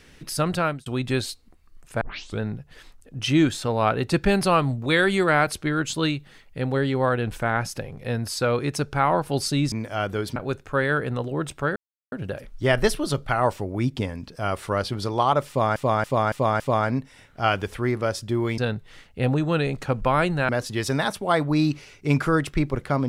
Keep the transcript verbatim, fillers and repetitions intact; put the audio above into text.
Sometimes we just fast and juice a lot. It depends on where you're at spiritually and where you are in fasting. And so it's a powerful season uh, those with prayer in the Lord's Prayer today. Yeah, this was a powerful weekend uh, for us. It was a lot of fun, fun, fun, fun, fun. Uh, the three of us doing. And, and we want to combine that messages. And that's why we encourage people to come and